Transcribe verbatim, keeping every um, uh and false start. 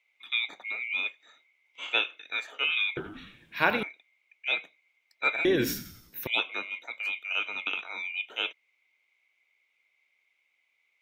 How do you is